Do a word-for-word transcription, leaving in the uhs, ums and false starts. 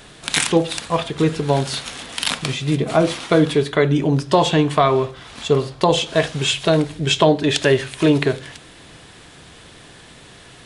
gestopt, achterklittenband. Dus je die eruit peutert, kan je die om de tas heen vouwen, zodat de tas echt bestand, bestand is tegen flinke